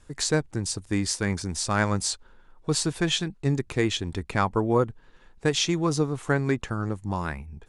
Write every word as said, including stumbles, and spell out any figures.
Acceptance of these things in silence was sufficient indication to Cowperwood that she was of a friendly turn of mind.